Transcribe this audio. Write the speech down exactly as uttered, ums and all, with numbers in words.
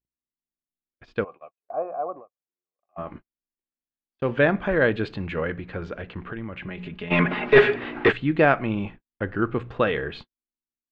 I still would love to. I, I would love to. Um, so Vampire I just enjoy because I can pretty much make a game. If if you got me a group of players